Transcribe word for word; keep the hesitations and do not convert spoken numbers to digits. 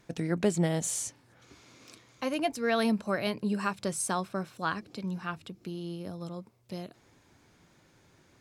through your business? I think it's really important. You have to self-reflect and you have to be a little bit